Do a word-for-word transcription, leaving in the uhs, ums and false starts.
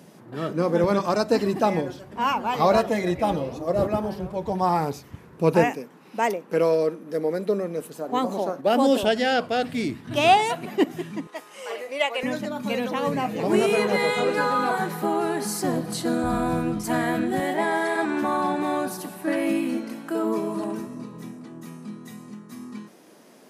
No, no, pero bueno, ahora te gritamos. Ah, vale. Ahora vale. te gritamos. Ahora hablamos un poco más potente. Ahora, vale. Pero de momento no es necesario. Juanjo, vamos, a... vamos allá, Paqui. ¿Qué? Mira, que nos, que nos haga una foto.